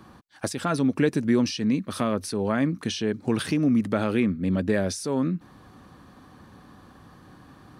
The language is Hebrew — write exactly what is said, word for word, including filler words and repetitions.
השיחה הזו מוקלטת ביום שני, אחר הצהריים, כשהולכים ומתבהרים ממדי האסון.